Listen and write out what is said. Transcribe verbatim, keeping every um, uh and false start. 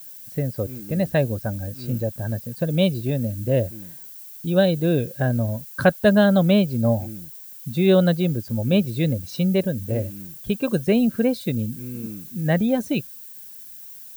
戦争って言ってね、うんうん、西郷さんが死んじゃった話で、それ明治じゅうねんで、うん、いわゆるあの勝った側の明治の重要な人物も明治じゅうねんで死んでるんで、うん、結局全員フレッシュになりやすい